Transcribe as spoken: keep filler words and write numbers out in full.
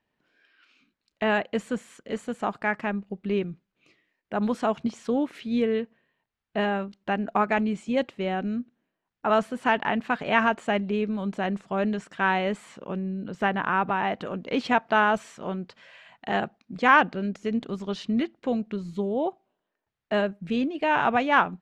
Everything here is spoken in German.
äh, ist es, ist es auch gar kein Problem. Da muss auch nicht so viel äh, dann organisiert werden. Aber es ist halt einfach, er hat sein Leben und seinen Freundeskreis und seine Arbeit und ich habe das. Und äh, ja, dann sind unsere Schnittpunkte so äh, weniger. Aber ja,